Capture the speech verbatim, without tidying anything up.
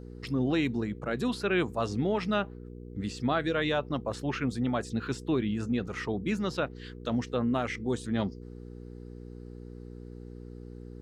лейблы и продюсеры, возможно, весьма вероятно, послушаем занимательных историй из недр шоу-бизнеса, потому что наш гость в нем